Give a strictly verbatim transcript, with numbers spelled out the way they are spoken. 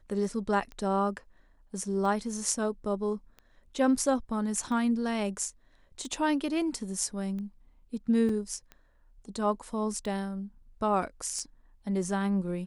The little black dog, as light as a soap bubble, jumps up on his hind legs to try and get into the swing. It moves. The dog falls down, barks, and is angry.